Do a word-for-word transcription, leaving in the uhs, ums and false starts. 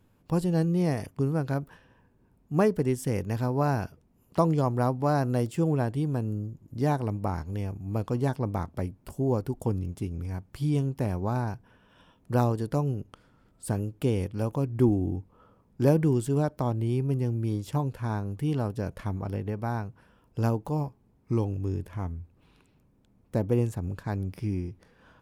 เพราะฉะนั้นเนี่ยคุณผู้ฟังครับไม่ปฏิเสธนะครับว่าต้องยอมรับว่าในช่วงเวลาที่มันยากลำบากเนี่ยมันก็ยากลำบากไปทั่วทุกคนจริงๆนะครับเพียงแต่ว่าเราจะต้องสังเกตแล้วก็ดูแล้วดูซิว่าตอนนี้มันยังมีช่องทางที่เราจะทำอะไรได้บ้างเราก็ลงมือทำแต่ประเด็นสำคัญคือ